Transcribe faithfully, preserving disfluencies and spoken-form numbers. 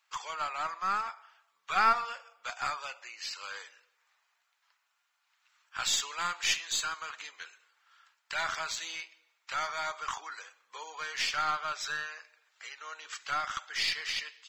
כל העלמא בר בארץ ישראל. הסולם שין סמר ג' תחזי תרה וכו' בורא שער הזה אינו נפתח בששת